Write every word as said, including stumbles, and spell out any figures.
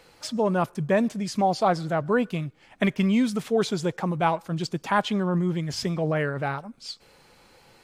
flexible enough to bend to these small sizes without breaking, and it can use the forces that come about from just attaching or removing a single layer of atoms.